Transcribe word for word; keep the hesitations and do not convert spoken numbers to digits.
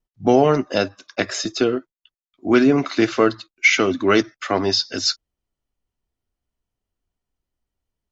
Born at Exeter, William Clifford showed great promise at school.